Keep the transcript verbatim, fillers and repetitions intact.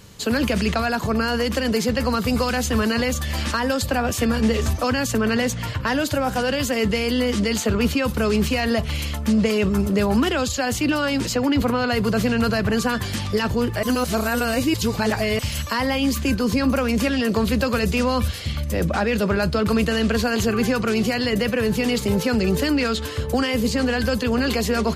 personal que aplicaba la jornada de treinta y siete coma cinco horas semanales a los tra- sema- horas semanales a los trabajadores eh, del, del Servicio Provincial de, de Bomberos. Así lo ha, según ha informado la Diputación en nota de prensa, la no cerrarlo eh, a la institución provincial en el conflicto colectivo eh, abierto por el actual Comité de Empresa del Servicio Provincial de Prevención y Extinción de Incendios, una decisión del Alto Tribunal que ha sido acogida